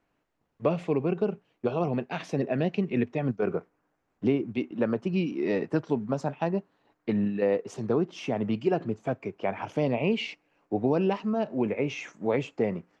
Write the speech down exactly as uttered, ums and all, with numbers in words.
بافلو برجر يعتبر هو من احسن الاماكن اللي بتعمل برجر. ليه؟ بي... لما تيجي آه، تطلب مثلا حاجه، ال- السندوتش يعني بيجي لك متفكك، يعني حرفيا عيش وجواه اللحمه والعيش وعيش تاني.